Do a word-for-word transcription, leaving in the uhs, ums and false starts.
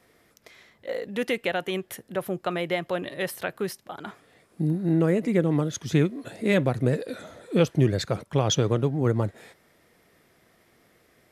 Du tycker att inte då funkar med idén på en östra kustbana? No, jag tycker om man skulle se enbart med östnyländska glasögon, då borde man